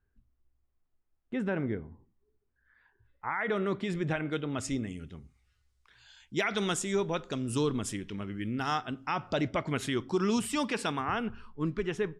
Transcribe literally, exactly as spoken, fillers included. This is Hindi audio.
किस धर्म के हो? आई डोंट नो, किस भी धर्म के हो, तुम मसीह नहीं हो। तुम या तुम मसीह हो, बहुत कमजोर मसीह हो तुम अभी भी, ना आप परिपक्व मसीह हो, कुलूसियों के समान उन पे जैसे